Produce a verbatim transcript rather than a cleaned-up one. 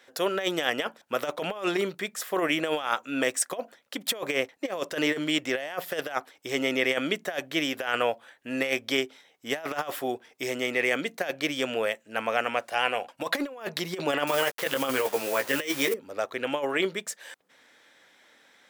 tuna inyanya mathako ma Olympics bũrũri-inĩ wa Mexico. Kipchoge nĩ ahotanire midira ya fedha ihenya-inĩ rĩa mita ngiri ithano na ĩngĩ ya dhahabu ihenya-inĩ rĩa mita ngiri ĩmwe na magana matano. Mwaka-inĩ wa ngiri ĩmwe na magana kenda ma mĩrongo mũgwanja na igĩrĩ mathako-inĩ ma Olympics